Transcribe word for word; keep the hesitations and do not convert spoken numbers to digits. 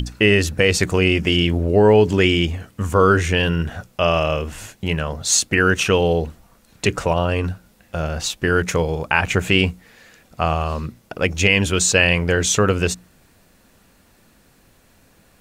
is basically the worldly version of, you know, spiritual decline, uh, spiritual atrophy. Um, like James was saying, there's sort of this